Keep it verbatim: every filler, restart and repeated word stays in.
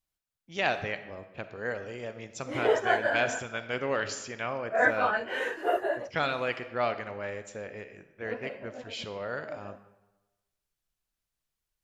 Yeah, they well, temporarily. I mean, sometimes they're the best and then they're the worst, you know? It's They're uh fun. it's kind of like a drug in a way. It's a it, it- they're addictive for sure. Um